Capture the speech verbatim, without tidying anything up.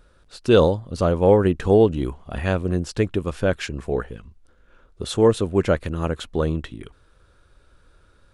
Still, as I have already told you, I have an instinctive affection for him, the source of which I cannot explain to you.